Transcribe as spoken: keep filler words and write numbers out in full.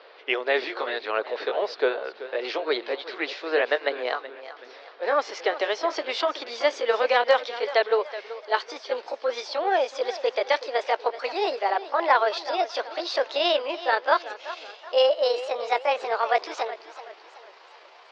Et on a vu quand même durant la conférence que bah, les gens ne voyaient pas du tout les choses de la même manière. Non, c'est ce qui est intéressant, c'est Duchamp qui disait c'est le regardeur qui fait le tableau. L'artiste fait une proposition et c'est le spectateur qui va se l'approprier, il va la prendre, la rejeter, être surpris, choqué, ému, peu importe. Et, et ça nous appelle, ça nous renvoie tous à notre...